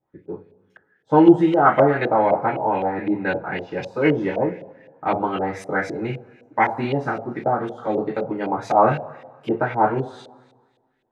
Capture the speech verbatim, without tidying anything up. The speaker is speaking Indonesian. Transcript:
Gitu. Solusinya apa yang ditawarkan oleh Dean dan Aisyah Sergey uh, mengenai stres ini? Pastinya satu, kita harus, kalau kita punya masalah, kita harus